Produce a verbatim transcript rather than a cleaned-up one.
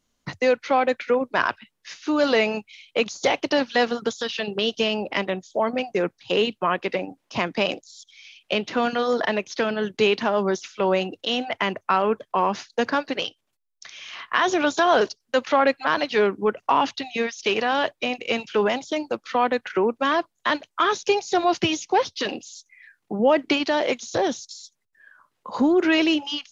their product roadmap, fueling executive level decision making and informing their paid marketing campaigns. Internal and external data was flowing in and out of the company. As a result, the product manager would often use data in influencing the product roadmap and asking some of these questions. What data exists? Who really needs